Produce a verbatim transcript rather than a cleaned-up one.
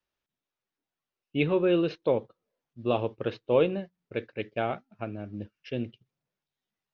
Фіговий листок — благопристойне прикриття ганебних вчинків